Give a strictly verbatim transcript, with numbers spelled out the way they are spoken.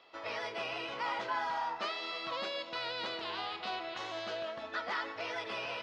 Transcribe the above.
feeling it at all. I'm not feeling it.